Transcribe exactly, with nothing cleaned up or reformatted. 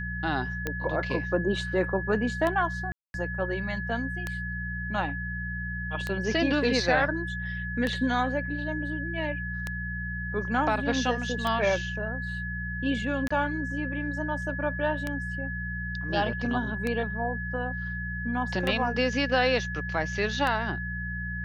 Ah, a culpa disto, a culpa disto é nossa. Nós é que alimentamos isto, não é? Nós estamos aqui Sem a queixar-nos, mas nós é que lhes damos o dinheiro. Porque nós Parvas somos nós e juntarmos e abrimos a nossa própria agência. Amiga, dar aqui uma não... reviravolta no nosso Também trabalho. Me dês ideias, porque vai ser já.